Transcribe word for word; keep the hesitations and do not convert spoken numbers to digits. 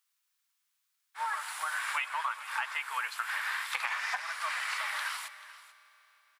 Wait, hold on. I take orders from him. I want to cover you somewhere.